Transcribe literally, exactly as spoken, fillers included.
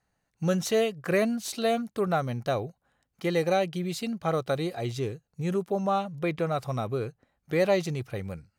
मोनसे grand slam टुर्नामेन्टआव गेलेग्रा गिबिसिन भारतारि आइजो निरुपमा बैद्यनाथनआबो बे रायजोनिफ्रायमोन।